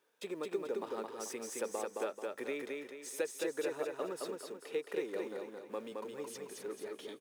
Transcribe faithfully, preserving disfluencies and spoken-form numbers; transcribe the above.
ꯁꯤꯒꯤ ꯃꯇꯨꯡꯗ ꯃꯍꯥꯛ ꯁꯤꯡꯁꯕꯥꯕꯗ ꯒ꯭ꯔꯦꯠ ꯁꯠꯌꯒ꯭ꯔꯍ ꯑꯃꯁꯨꯡ ꯊꯦꯀ꯭ꯔꯦ ꯌꯥꯎꯅ ꯃꯃꯤ ꯀꯨꯝꯍꯩꯁꯤꯡꯗ ꯁꯔꯨꯛ ꯌꯥꯈꯤ꯫